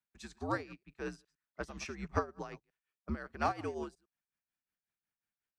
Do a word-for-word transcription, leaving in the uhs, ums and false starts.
which is great because, as I'm sure you've heard, like, American Idol is